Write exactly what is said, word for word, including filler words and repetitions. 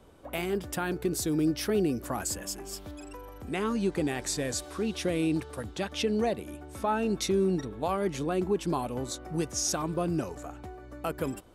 and time-consuming training processes. Now you can access pre-trained, production-ready, fine-tuned large language models with Samba Nova. A